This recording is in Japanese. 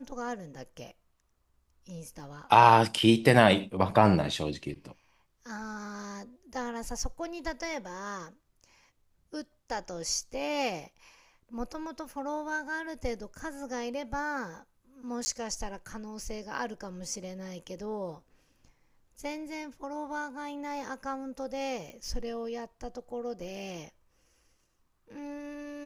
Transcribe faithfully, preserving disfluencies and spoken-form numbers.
ントがあるんだっけ、インスタは。ああ、聞いてない。わかんない、正直言うと。あー、だからさ、そこに例えば、打ったとして、もともとフォロワーがある程度数がいれば、もしかしたら可能性があるかもしれないけど、全然フォロワーがいないアカウントでそれをやったところで、うーん、